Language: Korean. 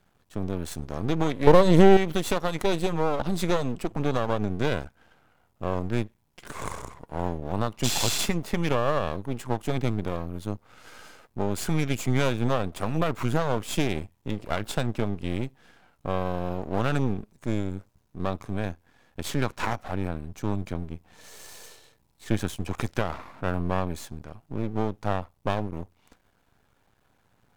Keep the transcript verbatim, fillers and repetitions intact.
정답이었습니다. 근데 뭐 열한 시부터 시작하니까 이제 뭐 한 시간 조금 더 남았는데, 어, 근데, 어, 워낙 좀 거친 팀이라 그건 좀 걱정이 됩니다. 그래서 뭐 승리도 중요하지만 정말 부상 없이 이 알찬 경기, 어, 원하는 그 만큼의 실력 다 발휘하는 좋은 경기 치러졌으면 좋겠다라는 마음이 있습니다. 우리 뭐 다 마음으로